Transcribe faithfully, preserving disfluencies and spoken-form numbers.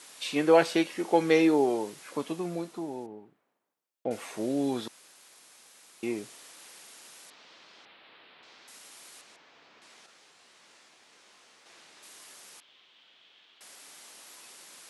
eu achei que ficou meio... Ficou tudo muito confuso. E...